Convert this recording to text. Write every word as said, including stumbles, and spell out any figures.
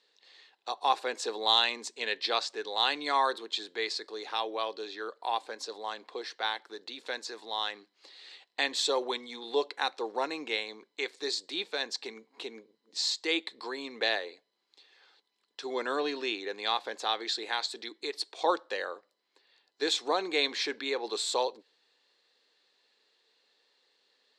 uh, offensive lines in adjusted line yards, which is basically how well does your offensive line push back the defensive line. And so when you look at the running game, if this defense can can stake Green Bay to an early lead, and the offense obviously has to do its part there, this run game should be able to salt